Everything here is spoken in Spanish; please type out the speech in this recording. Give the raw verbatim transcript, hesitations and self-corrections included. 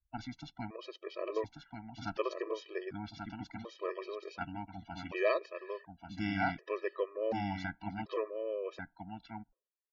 Así estos podemos expresarlo. Estos podemos todos los que hemos leído. Todos los que hemos leído de facilidad, con facilidad, de, pues de cómo, de, cómo, cómo, cómo,